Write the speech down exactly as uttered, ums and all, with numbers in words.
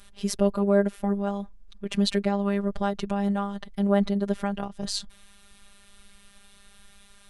He spoke a word of farewell, which Mister Galloway replied to by a nod, and went into the front office.